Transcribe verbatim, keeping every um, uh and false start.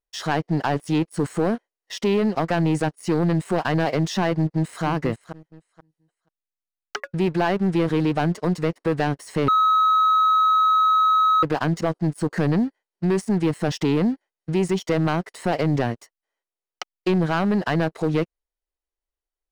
schreiten als je zuvor, stehen Organisationen vor einer entscheidenden Frage. Wie bleiben wir relevant und wettbewerbsfähig? Beantworten zu können, müssen wir verstehen, wie sich der Markt verändert. Im Rahmen einer Projekt